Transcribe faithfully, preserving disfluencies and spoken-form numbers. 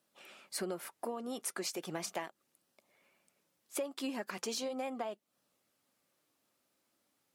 その復興に尽くしてきました。せんきゅうひゃくはちじゅうねんだい